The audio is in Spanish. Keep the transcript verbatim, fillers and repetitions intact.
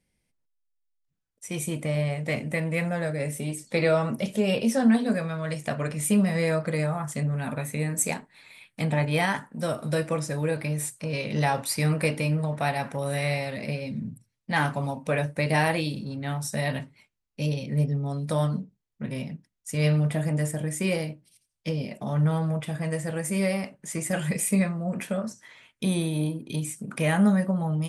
Sí, sí, te, te, te entiendo lo que decís, pero es que eso no es lo que me molesta, porque sí me veo, creo, haciendo una residencia. En realidad do- doy por seguro que es eh, la opción que tengo para poder, eh, nada, como prosperar y, y no ser eh, del montón, porque si bien mucha gente se recibe eh, o no mucha gente se recibe, sí se reciben muchos y, y quedándome como